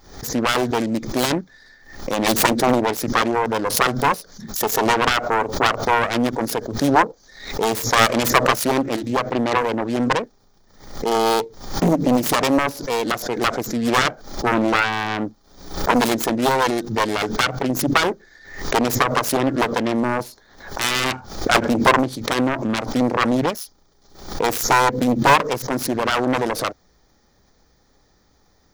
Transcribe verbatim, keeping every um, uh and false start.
Festival del Mictlán en el Centro Universitario de Los Altos. Se celebra por cuarto año consecutivo. Esta, en esta ocasión, el día primero de noviembre, eh, iniciaremos eh, la, la festividad con, la, con el encendido del, del altar principal, que en esta ocasión lo tenemos a, al pintor mexicano Martín Ramírez. Este pintor es considerado uno de los artistas